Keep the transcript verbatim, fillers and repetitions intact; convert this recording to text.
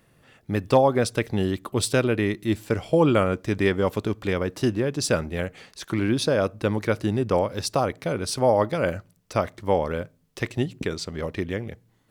Med dagens teknik och ställer det i förhållande till det vi har fått uppleva i tidigare decennier, skulle du säga att demokratin idag är starkare eller svagare tack vare tekniken som vi har tillgänglig?